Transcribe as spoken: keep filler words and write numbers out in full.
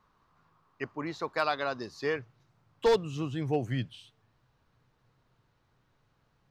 E por isso eu quero agradecer todos os envolvidos.